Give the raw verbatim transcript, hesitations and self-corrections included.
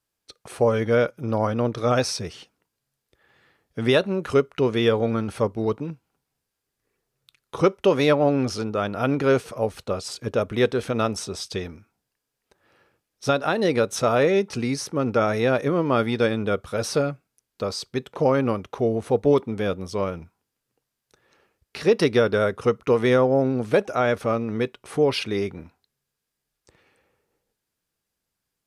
Folge neununddreißig. Werden Kryptowährungen verboten? Kryptowährungen sind ein Angriff auf das etablierte Finanzsystem. Seit einiger Zeit liest man daher immer mal wieder in der Presse, dass Bitcoin und Co. verboten werden sollen. Kritiker der Kryptowährung wetteifern mit Vorschlägen.